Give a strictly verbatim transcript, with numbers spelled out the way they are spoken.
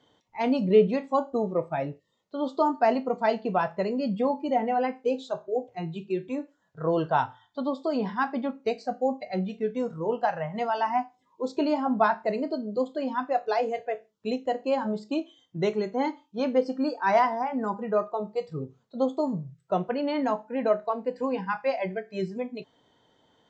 and he graduate for two profile। तो दोस्तों हम पहली प्रोफाइल की बात करेंगे जो कि रहने वाला टेक सपोर्ट एग्जीक्यूटिव रोल का। तो दोस्तों यहाँ पे जो टेक सपोर्ट एग्जीक्यूटिव रोल का रहने वाला है उसके लिए हम बात करेंगे। तो दोस्तों यहाँ पे अप्लाई हेयर पे क्लिक करके हम इसकी देख लेते हैं। ये बेसिकली आया है नौकरी डॉट कॉम के थ्रू। तो दोस्तों कंपनी ने नौकरी डॉट कॉम के थ्रू यहाँ पे एडवर्टीजमेंट